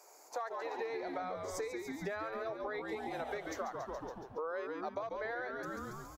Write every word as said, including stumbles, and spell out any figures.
Talking to you today about safe downhill braking in a big truck. We're in above Merritt.